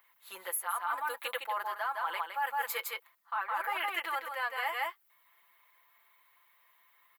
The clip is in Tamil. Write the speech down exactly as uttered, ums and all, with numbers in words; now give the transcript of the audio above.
இந்த சாமான தூக்கிட்டு போறதுதான் மலைப்பா இருந்துச்சு. அழகா எடுத்துட்டு வந்துட்டாங்க.